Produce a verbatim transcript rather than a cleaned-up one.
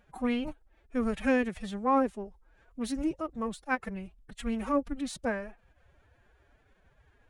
Queen, who had heard of his arrival, was in the utmost agony between hope and despair.